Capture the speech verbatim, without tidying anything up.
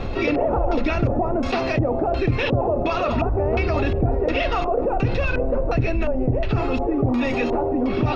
Got up on the fuck at your cousin. I'm a baller blocker, ain't no discussion. I'ma try to cut it just like an onion. I don't see you niggas, I see you block.